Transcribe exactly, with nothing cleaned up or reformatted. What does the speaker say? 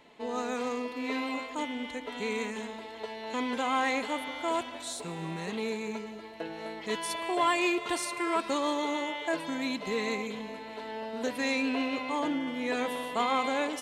World, you haven't a care, and I have got so many. It's quite a struggle every day, living on your father's